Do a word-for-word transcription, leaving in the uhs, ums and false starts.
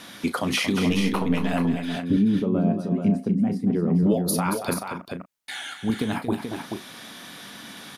you're consuming incoming and the news alerts and the instant messenger and WhatsApp and we can we can we